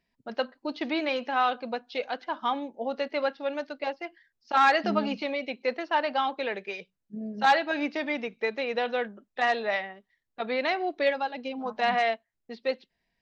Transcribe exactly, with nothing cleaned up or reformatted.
मतलब कुछ भी नहीं था कि बच्चे, अच्छा हम होते थे बचपन में तो कैसे, सारे तो हम्म। बगीचे में ही दिखते थे, सारे गांव के लड़के हम्म। सारे बगीचे में ही दिखते थे, इधर उधर टहल रहे हैं। कभी ना वो पेड़ वाला गेम होता हाँ। है जिसपे